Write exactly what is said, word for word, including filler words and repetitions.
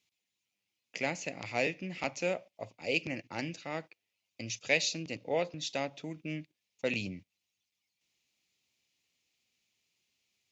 Klasse erhalten hatte, auf eigenen Antrag entsprechend den Ordensstatuten verliehen.